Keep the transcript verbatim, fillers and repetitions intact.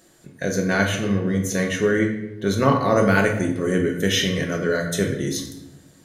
as a national marine sanctuary does not automatically prohibit fishing and other activities.